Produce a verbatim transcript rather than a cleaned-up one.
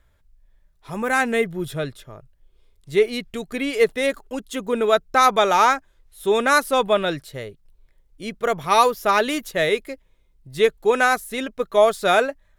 हमरा नहि बूझल छल जे ई टुकड़ी एतेक उच्च गुणवत्ताबला सोनासँ बनल छैक। ई प्रभावशाली छैक जे कोना शिल्प कौशल